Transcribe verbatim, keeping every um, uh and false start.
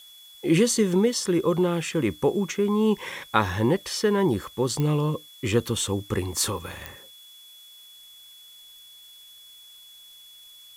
že si v mysli odnášeli poučení a hned se na nich poznalo, že to jsou princové.